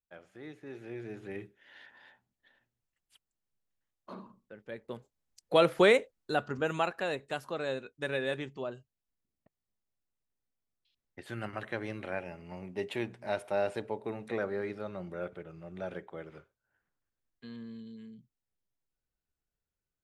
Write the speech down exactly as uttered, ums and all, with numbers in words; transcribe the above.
Sí, sí, sí, sí, sí. Perfecto. ¿Cuál fue la primera marca de casco re- de realidad virtual? Es una marca bien rara, ¿no? De hecho, hasta hace poco nunca la había oído nombrar, pero no la recuerdo. Mm,